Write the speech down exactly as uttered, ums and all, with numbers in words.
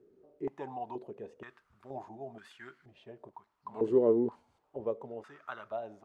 et tellement d'autres casquettes. Bonjour monsieur Michel Cocotte. Bonjour à vous. On va commencer à la base.